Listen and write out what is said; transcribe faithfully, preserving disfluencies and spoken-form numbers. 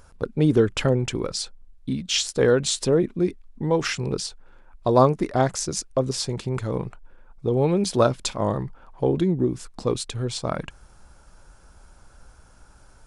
but neither turned to us. Each stared straightly motionless along the axis of the sinking cone, the woman's left arm holding Ruth close to her side.